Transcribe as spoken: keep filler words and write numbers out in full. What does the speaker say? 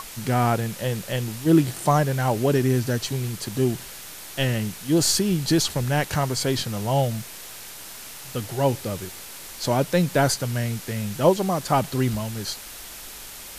God and, and, and really finding out what it is that you need to do. And you'll see just from that conversation alone, the growth of it. So I think that's the main thing. Those are my top three moments.